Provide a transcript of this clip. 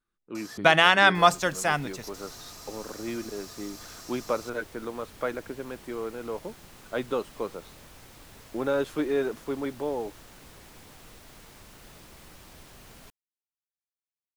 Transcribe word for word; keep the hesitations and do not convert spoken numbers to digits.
Uy, sí, yo Banana and también, a mí mustard me ha metido sandwiches. cosas horribles, sí. Uy, parce, ¿sabes qué es lo más paila que se metió en el ojo? Hay dos cosas. Una vez fui, eh, fui muy bobo,